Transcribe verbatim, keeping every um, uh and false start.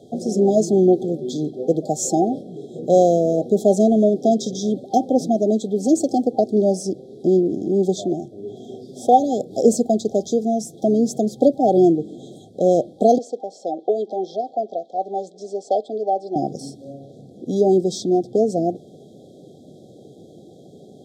Eu fiz mais um núcleo de educação, é, perfazendo um montante de aproximadamente duzentos e setenta e quatro milhões em, em investimento. Fora esse quantitativo, nós também estamos preparando é, para licitação, ou então já contratado, mais dezessete unidades novas. E é um investimento pesado.